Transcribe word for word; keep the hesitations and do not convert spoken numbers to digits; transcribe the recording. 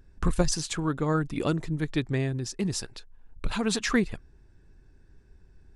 professes to regard the unconvicted man as innocent, but how does it treat him?